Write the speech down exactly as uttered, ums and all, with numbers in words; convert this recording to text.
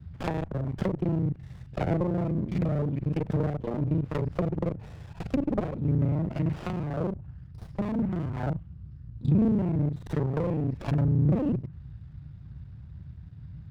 um, cooking, traveling, you know, you can get to work and be so but I think about you, man, and how somehow you managed to raise an amazing